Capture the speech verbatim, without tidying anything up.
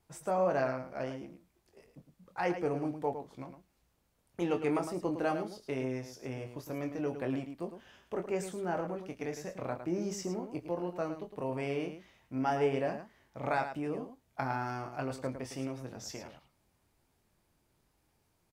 hasta ahora hay, hay pero muy pocos, ¿no? Y lo que más encontramos es eh, justamente el eucalipto, porque es un árbol que crece rapidísimo y por lo tanto provee madera rápido a, a los campesinos de la sierra.